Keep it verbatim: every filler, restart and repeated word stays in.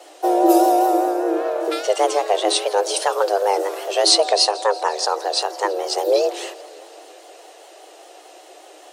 C'est-à-dire que je suis dans différents domaines. Je sais que certains, par exemple, certains de mes amis